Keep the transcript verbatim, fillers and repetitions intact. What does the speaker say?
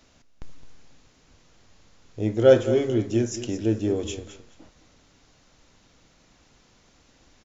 играть в игры детские для девочек